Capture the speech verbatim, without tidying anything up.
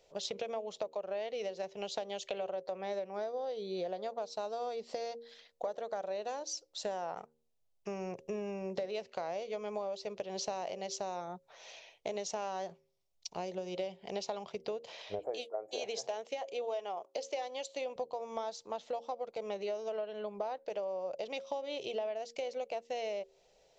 Pues siempre me gustó correr y desde hace unos años que lo retomé de nuevo y el año pasado hice cuatro carreras, o sea, de diez K, ¿eh? Yo me muevo siempre en esa, en esa, en esa, ahí lo diré, en esa longitud y distancia. y distancia. Y bueno, este año estoy un poco más, más floja porque me dio dolor en lumbar, pero es mi hobby y la verdad es que es lo que hace